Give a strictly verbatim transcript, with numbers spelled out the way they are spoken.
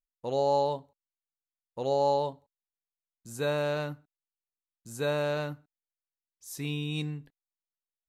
را را ز ز سين